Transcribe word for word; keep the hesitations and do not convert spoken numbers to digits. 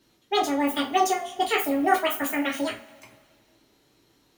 Rancho was at Rancho Nicasio, northwest of San Rafael.